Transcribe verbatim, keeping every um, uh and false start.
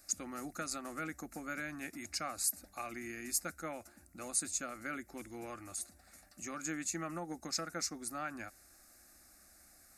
što mu je ukazano veliko poverenje i čast, ali je istakao da osjeća veliku odgovornost. Đorđević ima mnogo košarkaškog znanja,